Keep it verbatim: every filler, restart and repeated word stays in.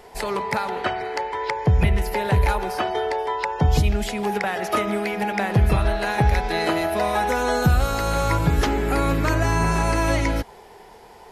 Solar power made this feel like hours. She knew she was the baddest. Can you even imagine falling like I did for the love?